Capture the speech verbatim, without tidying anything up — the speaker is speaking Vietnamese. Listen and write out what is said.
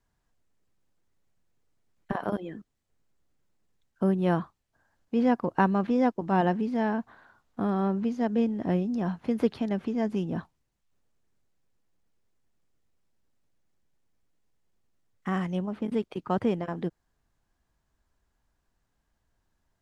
À ờ nhờ. Ừ nhờ. Visa của à mà visa của bà là visa ờ, visa bên ấy nhờ, phiên dịch hay là visa gì nhờ? À nếu mà phiên dịch thì có thể làm được.